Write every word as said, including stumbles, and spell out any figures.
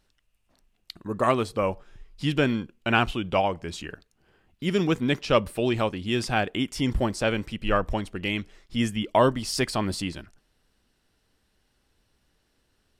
Regardless, though, he's been an absolute dog this year. Even with Nick Chubb fully healthy, he has had eighteen point seven P P R points per game. He is the R B six on the season.